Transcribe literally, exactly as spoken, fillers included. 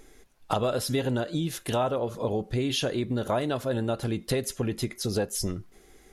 Aber es wäre naiv, gerade auf europäischer Ebene rein auf eine Natalitätspolitik zu setzen.